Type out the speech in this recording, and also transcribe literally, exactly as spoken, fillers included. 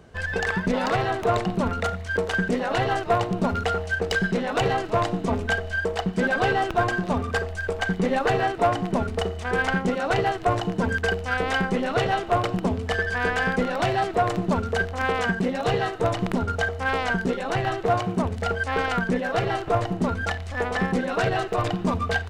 Ella baila el bombón, ella baila el bombón, ella baila el bombón, ella baila el bombón, ella baila el bombón, ella baila el bombón, ella baila el bombón, ella baila el bombón, ella baila el bombón, ella baila el bombón, ella baila el bombón, ella baila el bombón.